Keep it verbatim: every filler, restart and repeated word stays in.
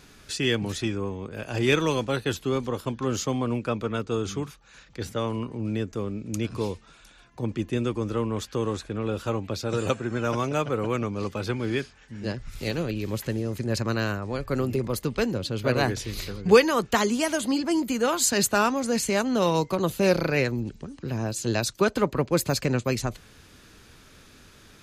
Sí, hemos ido. Ayer lo que pasa es que estuve, por ejemplo, en Soma en un campeonato de surf, que estaba un, un nieto, Nico, compitiendo contra unos toros que no le dejaron pasar de la primera manga, pero bueno, me lo pasé muy bien. Ya, bueno, y hemos tenido un fin de semana bueno, con un tiempo estupendo, eso es claro verdad. Que sí, claro que bueno, Thalía dos mil veintidós, estábamos deseando conocer eh, bueno, las, las cuatro propuestas que nos vais a hacer.